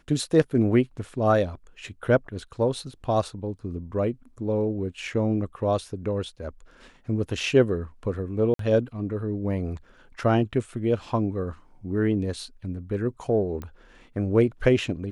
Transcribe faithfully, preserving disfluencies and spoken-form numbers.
Too stiff and weak to fly up, she crept as close as possible to the bright glow which shone across the doorstep, and with a shiver put her little head under her wing, trying to forget hunger, weariness, and the bitter cold, and wait patiently